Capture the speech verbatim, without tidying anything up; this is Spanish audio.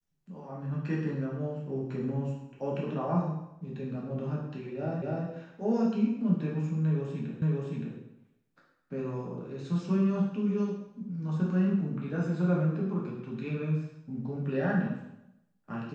O a menos que tengamos o busquemos otro trabajo y tengamos dos actividades. O aquí montemos un negocito, negocito. Pero esos sueños tuyos no se pueden cumplir así solamente porque tú tienes un cumpleaños. Hay